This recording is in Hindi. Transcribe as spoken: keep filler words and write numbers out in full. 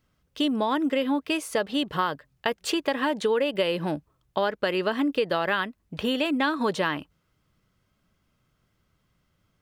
कि मौन गृहों के सभी भाग अच्छी तरह जोड़े गए हों और परिवहन के दौरान ढीले न हो जाएँ।